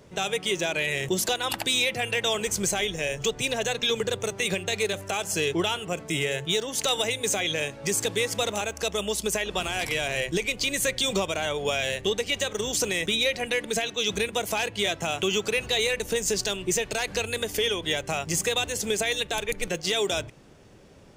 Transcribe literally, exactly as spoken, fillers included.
दावे किए जा रहे हैं। उसका नाम पी एट हंड्रेड ऑर्निक्स मिसाइल है, जो तीन हजार किलोमीटर प्रति घंटा की रफ्तार से उड़ान भरती है। ये रूस का वही मिसाइल है जिसके बेस पर भारत का ब्रह्मोस मिसाइल बनाया गया है। लेकिन चीन इससे क्यों घबराया हुआ है? तो देखिए, जब रूस ने पी एट हंड्रेड मिसाइल को यूक्रेन पर फायर किया था तो यूक्रेन का एयर डिफेंस सिस्टम इसे ट्रैक करने में फेल हो गया था, जिसके बाद इस मिसाइल ने टारगेट की धज्जियां उड़ा दी।